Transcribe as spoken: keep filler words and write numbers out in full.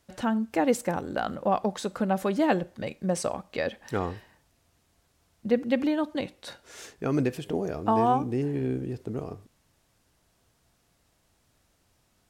tankar i skallen och också kunna få hjälp med, med saker. Ja. Det, det blir något nytt. Ja, men det förstår jag. Ja. Det, det är ju jättebra.